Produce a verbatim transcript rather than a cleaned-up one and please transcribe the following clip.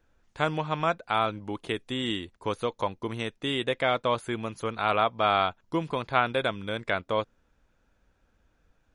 ท่านมูฮัมหมัดอัลบูเคตีโฆษกของกลุ่มเฮติได้กล่าวต่อสื่อมวลชนอาหรับว่ากลุ่มของท่านได้ดําเนินการต่อ